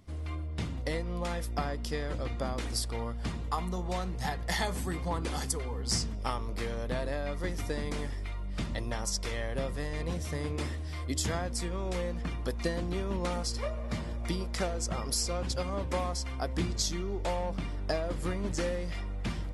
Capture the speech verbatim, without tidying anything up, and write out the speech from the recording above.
In life, I care about the score. I'm the one that everyone adores. I'm good at everything and not scared of anything. You tried to win, but then you lost. Because I'm such a boss, I beat you all every day.